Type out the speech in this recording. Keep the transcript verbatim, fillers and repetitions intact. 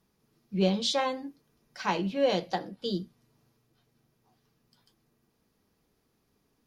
圆山、凯越等地。